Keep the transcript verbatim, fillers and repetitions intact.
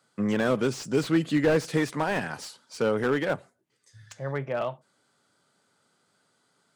You know, this this week you guys taste my ass. So here we go. Here we go.